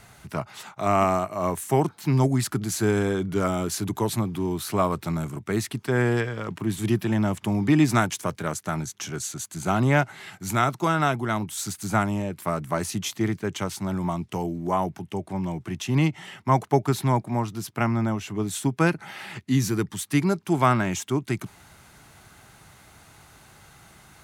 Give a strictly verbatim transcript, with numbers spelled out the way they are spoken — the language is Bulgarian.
Да. А, а, Форд много искат да се, да се докоснат до славата на европейските производители на автомобили. Знаят, че това трябва да стане чрез състезания. Знаят кое е най-голямото състезание. Това е двайсет и четирите часа на Люман. То вау по толкова много причини. Малко по-късно, ако може да спрем на него, ще бъде супер. И за да постигнат това нещо, тъй като